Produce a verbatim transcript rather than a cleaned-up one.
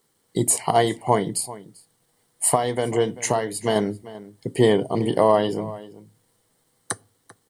its high point, five hundred tribesmen appeared on the horizon.